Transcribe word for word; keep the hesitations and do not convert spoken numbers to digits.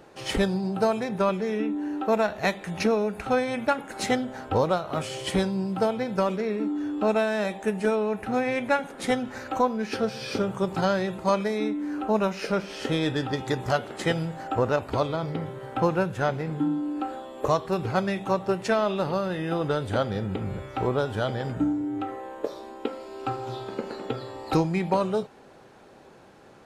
সেন দলে দলে ওরা একজোট হয়ে ডাকছেন, ওরা আসছেন দলে দলে, ওরা একজোট হয়ে ডাকছেন। কোন শস্য কোথায় ফলে, ওরা শস্যের দিকে থাকছেন। ওরা ফলান, ওরা জানেন কত ধানে কত চাল হয়, ওরা জানেন, ওরা জানেন। তুমি বলো